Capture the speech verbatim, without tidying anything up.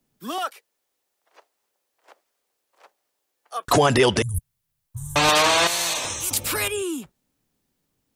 Look! Quandale. It's pretty!